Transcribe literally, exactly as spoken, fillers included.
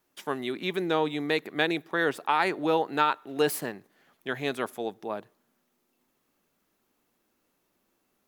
from you. Even though you make many prayers, I will not listen. Your hands are full of blood.